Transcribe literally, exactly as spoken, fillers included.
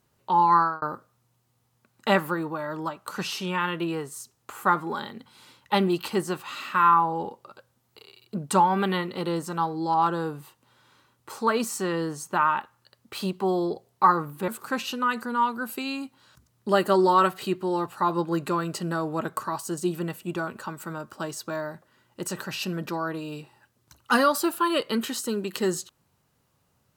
are everywhere, like Christianity is prevalent, and because of how dominant it is in a lot of places that people are very Christian iconography. Like, a lot of people are probably going to know what a cross is, even if you don't come from a place where it's a Christian majority. I also find it interesting because